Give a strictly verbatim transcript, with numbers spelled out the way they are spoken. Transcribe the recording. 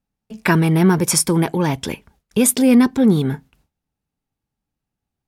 kamenem, aby cestou neulétli. Jestli je naplním.